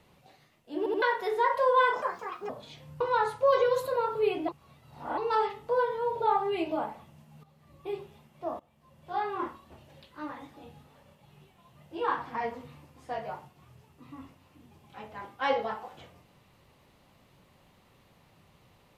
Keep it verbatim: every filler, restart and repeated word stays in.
imate zato ovako doći. Ona spođe u stomak vidno. Ona spođe u glavu vi gore. I to. To je moj. Ajde snim. Ja. Ajde, sad ja. Ajde tamo. Ajde ovako ću.